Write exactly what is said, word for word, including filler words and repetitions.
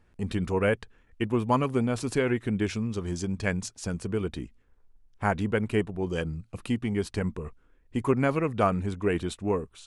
In Tintoret, it was one of the necessary conditions of his intense sensibility. Had he been capable, then, of keeping his temper, he could never have done his greatest works.